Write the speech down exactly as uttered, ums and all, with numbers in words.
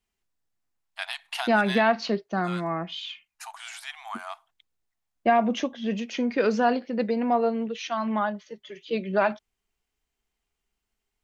Yani hep Ya kendini gerçekten evet, var. çok üzücü değil mi o ya? Ya bu çok üzücü çünkü özellikle de benim alanımda şu an maalesef Türkiye güzel